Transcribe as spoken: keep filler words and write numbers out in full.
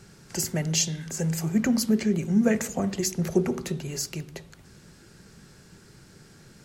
des Menschen sind Verhütungsmittel die umweltfreundlichsten Produkte, die es gibt.